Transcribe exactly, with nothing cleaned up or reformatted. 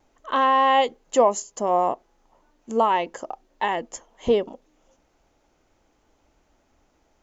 I just uh, like at him.